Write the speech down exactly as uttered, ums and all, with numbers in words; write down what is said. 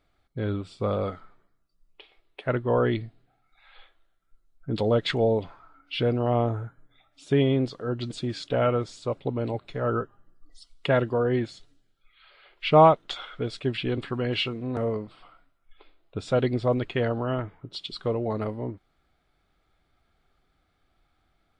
is uh, category, intellectual genre, scenes, urgency, status, supplemental categories, shot. This gives you information of the settings on the camera. Let's just go to one of them.